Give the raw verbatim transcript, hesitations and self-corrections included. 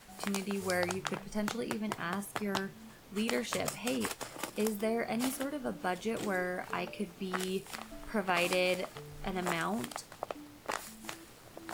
opportunity where you could potentially even ask your leadership, hey, is there any sort of a budget where I could be provided an amount